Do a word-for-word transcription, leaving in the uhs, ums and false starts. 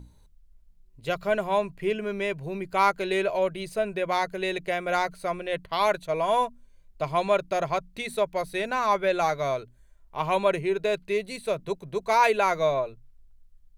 जखन हम फिल्ममे भूमिकाक लेल ऑडिशन देबाक लेल कैमराक सामने ठाढ़ छलहुँ तऽ हमर तरहत्थीसँ पसेना आबय लागल आ हमर हृदय तेजीसँ धुकधुकाय लागल।